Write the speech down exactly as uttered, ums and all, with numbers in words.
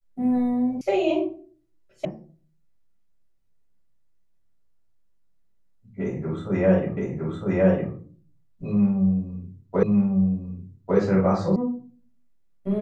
Mm, sí, Ok, de uso diario, ok, de uso diario. Mm, puede ser vasos.